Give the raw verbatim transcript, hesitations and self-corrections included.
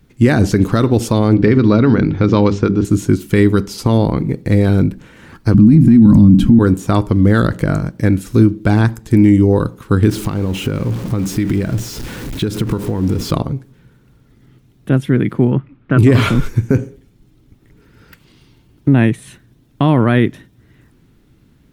Yeah, it's an incredible song. David Letterman has always said this is his favorite song. And I believe they were on tour in South America and flew back to New York for his final show on C B S just to perform this song. That's really cool. That's yeah. awesome. Nice. All right.